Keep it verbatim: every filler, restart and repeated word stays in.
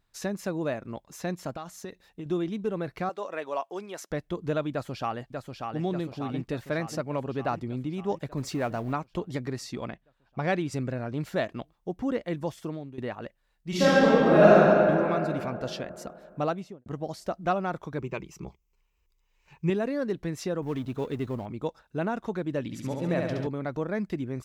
senza governo, senza tasse e dove il libero mercato regola ogni aspetto della vita sociale. Da sociale un mondo in cui l'interferenza con la proprietà di un individuo è considerata un atto di aggressione. Magari vi sembrerà l'inferno, oppure è il vostro mondo ideale. Di certo non è un romanzo di fantascienza, ma la visione proposta dall'anarcocapitalismo. Nell'arena del pensiero politico ed economico, l'anarcocapitalismo emerge come una corrente di pensiero